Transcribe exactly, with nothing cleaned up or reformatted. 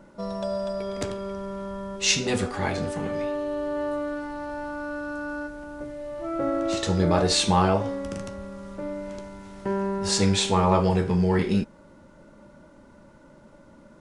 She never cries in front of me. She told me about his smile. The same smile I wanted before he ate.